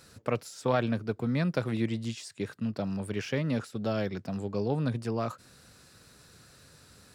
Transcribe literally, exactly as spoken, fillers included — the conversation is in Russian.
В процессуальных документах, в юридических, ну там в решениях суда или там в уголовных делах